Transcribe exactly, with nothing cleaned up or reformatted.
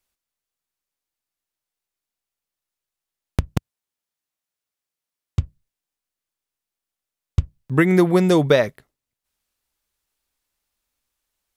Bring the window back.